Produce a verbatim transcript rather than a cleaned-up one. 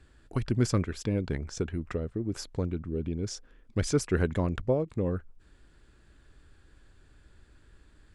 "Quite a misunderstanding," said Hoopdriver with splendid readiness. "My sister had gone to Bognor."